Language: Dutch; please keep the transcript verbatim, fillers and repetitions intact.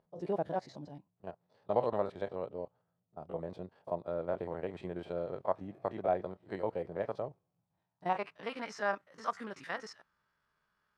Wat natuurlijk heel vaak gedacht is dan zijn. Ja. Dan wordt ook nog wel eens gezegd door, door, nou, door mensen van uh, we hebben tegenwoordig een rekenmachine, dus uh, pak, die, pak die erbij, dan kun je ook rekenen. Werkt dat zo? Nou ja, kijk, rekenen is, uh, het is altijd cumulatief. Hè? Het is,